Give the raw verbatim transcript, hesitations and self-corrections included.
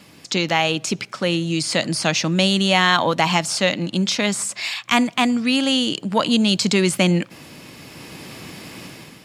Do they typically use certain social media, or they have certain interests? And and really what you need to do is then